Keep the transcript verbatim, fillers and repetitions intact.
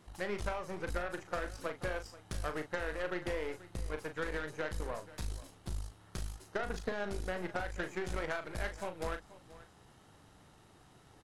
Many thousands of garbage carts like this are repaired every day with the Drader Injectoweld. Garbage can manufacturers usually have an excellent warranty